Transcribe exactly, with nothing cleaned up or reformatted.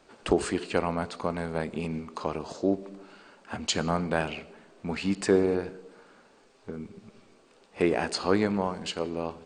توفیق کرامت کنه و این کار خوب همچنان در محیط هیئت‌های ما انشالله